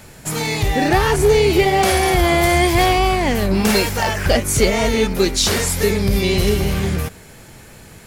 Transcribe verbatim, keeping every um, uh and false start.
Разные, мы так хотели быть чистыми.